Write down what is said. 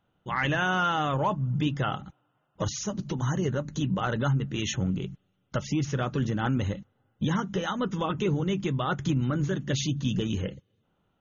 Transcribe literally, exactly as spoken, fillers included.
वअला रब्बिका, और सब तुम्हारे रब की बारगाह में पेश होंगे। तफसीर सिरातुल जिनान में है, यहाँ कयामत वाक़े होने के बाद की मंजर कशी की गई है।